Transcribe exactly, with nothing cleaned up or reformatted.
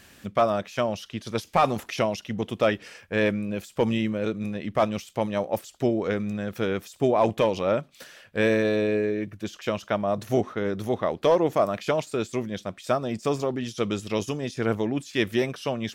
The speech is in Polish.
pana książki, czy też panów książki, bo tutaj um, wspomnijmy, i pan już wspomniał o współ, um, w, współautorze, yy, gdyż książka ma dwóch, dwóch autorów, a na książce jest również napisane: i co zrobić, żeby zrozumieć rewolucję większą niż